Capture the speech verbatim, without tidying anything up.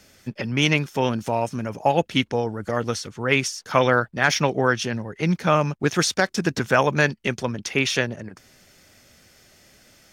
and meaningful involvement of all people, regardless of race, color, national origin, or income, with respect to the development, implementation, and